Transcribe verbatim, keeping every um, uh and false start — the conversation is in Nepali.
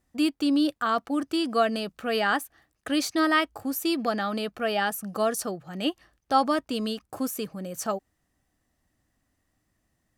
यदि तिमी आपूर्ति गर्ने प्रयास कृष्णलाई खुसी बनाउने प्रयास गर्छौ भने तब तिमी खुसी हुनेछौ।